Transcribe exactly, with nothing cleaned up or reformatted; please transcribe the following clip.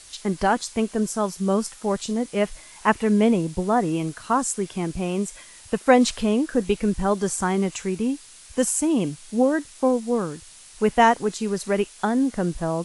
And Dutch think themselves most fortunate if, after many bloody and costly campaigns, the French king could be compelled to sign a treaty, the same, word for word, with that which he was ready uncompelled